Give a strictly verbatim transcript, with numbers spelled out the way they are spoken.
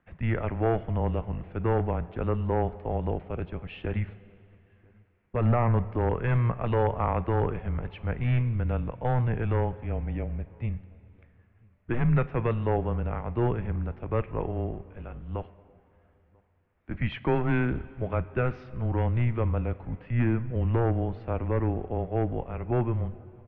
اهدي أرواحنا له الفداء وعجل الله تعالى فرجه الشريف واللعن الدائم على أعدائهم أجمعين من الآن إلى قيام يوم الدين بهم نتولى ومن أعدائهم نتبرأ إلى الله. به پیشگاه مقدس نورانی و ملکوتی مولا و سرور و آقا و اربابمون